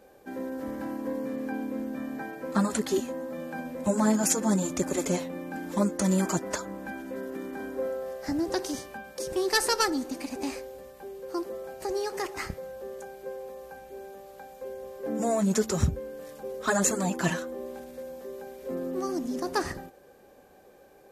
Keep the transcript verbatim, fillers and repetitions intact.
あの時お前がそばにいてくれて本当によかった。あの時君がそばにいてくれて本当によかった。もう二度と話さないから。もう二度と